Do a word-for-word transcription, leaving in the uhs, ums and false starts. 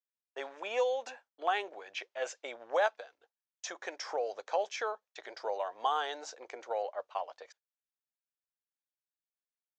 They wield language as a weapon to control the culture, to control our minds, and control our politics.